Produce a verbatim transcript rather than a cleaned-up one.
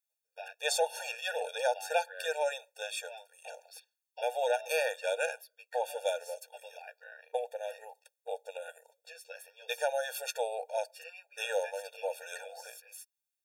Det som skiljer då, det är att Tracker har inte köpt Skien. Men våra ägare har förvärvat Skien. OpenAI Group. OpenAI Group. Det kan man ju förstå att det gör man ju inte bara för det är roligt.